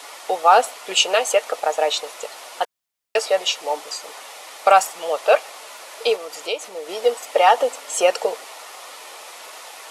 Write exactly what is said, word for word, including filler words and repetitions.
у вас включена сетка прозрачности. Следующим образом. Просмотр. И вот здесь мы видим спрятать сетку